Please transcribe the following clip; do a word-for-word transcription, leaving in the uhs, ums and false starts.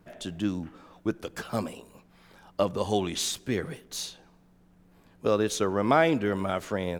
to do with the coming of the Holy Spirit? Well, it's a reminder, my friend,